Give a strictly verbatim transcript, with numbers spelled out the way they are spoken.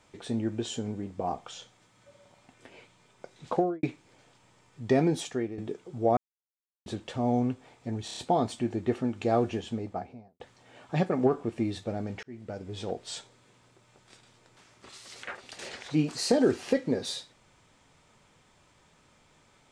in your bassoon reed box. Corey demonstrated wide ranges of tone and response due to the different gouges made by hand. I haven't worked with these, but I'm intrigued by the results. The center thickness